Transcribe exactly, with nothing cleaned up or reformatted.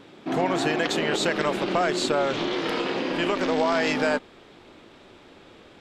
Corners here, next thing you're second off the pace. So if you look at the way that